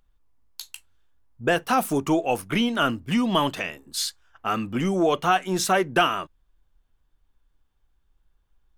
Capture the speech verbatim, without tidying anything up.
Better photo of green and blue mountains and blue water inside dam.